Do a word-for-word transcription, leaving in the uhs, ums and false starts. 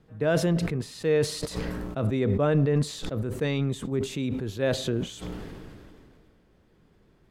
doesn't consist of the abundance of the things which he possesses.